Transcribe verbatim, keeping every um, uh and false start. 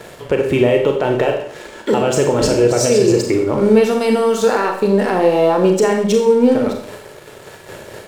per filar tot tancat abans de començar les vacances d'estiu, no? Sí, més o menys a mitjan juny